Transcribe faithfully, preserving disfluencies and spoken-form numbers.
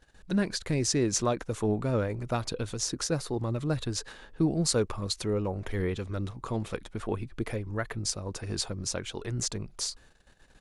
The next case is, like the foregoing, that of a successful man of letters who also passed through a long period of mental conflict before he became reconciled to his homosexual instincts.